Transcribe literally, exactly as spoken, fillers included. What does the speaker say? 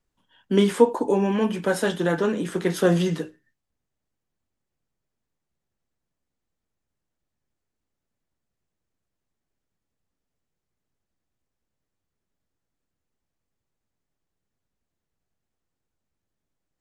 Mais il faut qu'au moment du passage de la donne, il faut qu'elle soit vide.